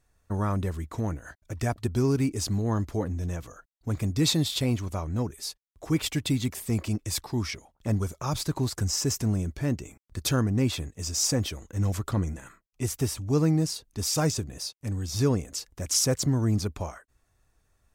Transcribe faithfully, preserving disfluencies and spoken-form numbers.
around every corner, adaptability is more important than ever. When conditions change without notice, quick strategic thinking is crucial. And with obstacles consistently impending, determination is essential in overcoming them. It's this willingness, decisiveness, and resilience that sets Marines apart.